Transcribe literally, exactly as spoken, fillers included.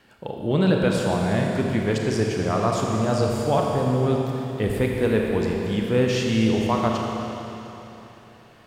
Unele persoane, cât privește zeciuiala, subliniază foarte mult efectele pozitive și o fac